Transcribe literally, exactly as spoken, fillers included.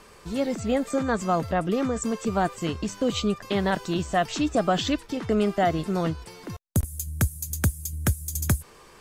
Еры Свенсон назвал проблемы с мотивацией. Источник эн ар кей. Сообщить об ошибке. Комментарий ноль.